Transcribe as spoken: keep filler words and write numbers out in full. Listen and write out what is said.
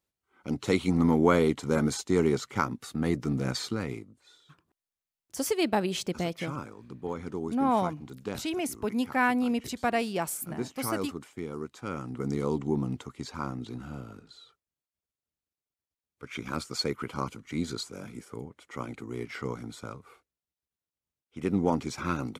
and taking them away to their mysterious camps made them their slaves. Co si vybavíš ty, Péťo? No, příjmy z podnikání mi připadají jasné. To se tý... But she has the Sacred Heart of Jesus there, he thought, trying to reassure himself. He didn't want his hand